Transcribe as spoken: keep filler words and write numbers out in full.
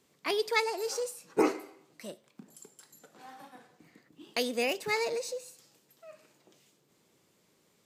Are you Twilightlicious? Okay. Are you very Twilightlicious?